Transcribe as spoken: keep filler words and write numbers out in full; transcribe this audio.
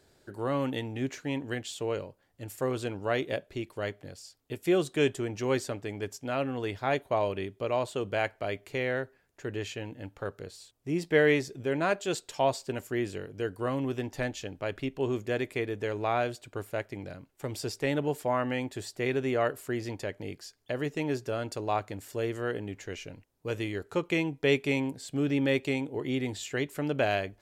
are grown in nutrient-rich soil and frozen right at peak ripeness. It feels good to enjoy something that's not only high quality, but also backed by care, tradition, and purpose. These berries, they're not just tossed in a freezer. They're grown with intention by people who've dedicated their lives to perfecting them. From sustainable farming to state-of-the-art freezing techniques, everything is done to lock in flavor and nutrition. Whether you're cooking, baking, smoothie making, or eating straight from the bag,